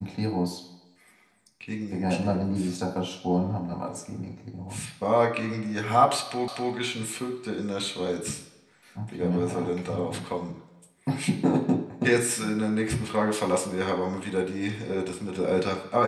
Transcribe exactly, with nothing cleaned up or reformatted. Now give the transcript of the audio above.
Klerus. Gegen den Klerus. Immer wenn die sich da verschworen haben, dann war das gegen den Klerus. War gegen die habsburgischen Vögte in der Schweiz. Okay, Digga, wer soll denn darauf kommen? Jetzt in der nächsten Frage verlassen wir aber mal wieder die, äh, das Mittelalter. Aber